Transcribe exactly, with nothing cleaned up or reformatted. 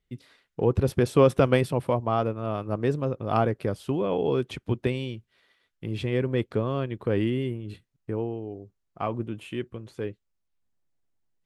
outras pessoas também são formadas na, na mesma área que a sua, ou tipo, tem engenheiro mecânico aí, ou algo do tipo, não sei.